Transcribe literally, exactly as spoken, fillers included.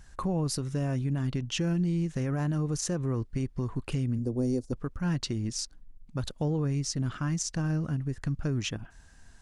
course of their united journey, they ran over several people who came in the way of the proprieties, but always in a high style and with composure.